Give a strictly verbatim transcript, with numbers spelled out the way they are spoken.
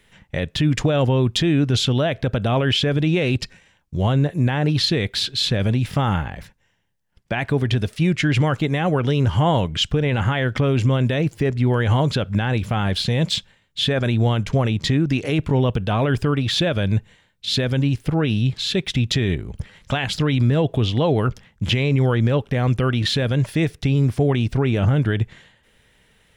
At two twelve oh two, the Select up one dollar seventy-eight, one ninety-six seventy-five. Back over to the futures market now, where lean hogs put in a higher close Monday. February hogs up ninety-five cents, seventy-one twenty-two. The April up one dollar thirty-seven, seventy-three sixty-two. Class three milk was lower. January milk down thirty-seven, fifteen forty-three a hundred.